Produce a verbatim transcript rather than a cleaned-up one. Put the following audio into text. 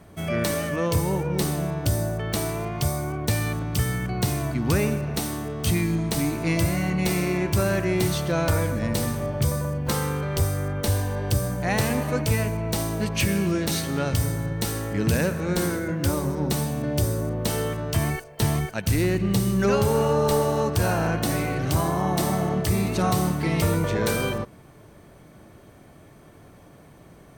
Flow. You wait to be anybody's darling and forget the truest love you'll ever know. I didn't know God made honky-tonk angels.